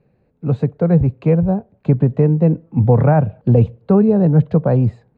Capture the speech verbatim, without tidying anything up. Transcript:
Los sectores de izquierda que pretenden borrar la historia de nuestro país,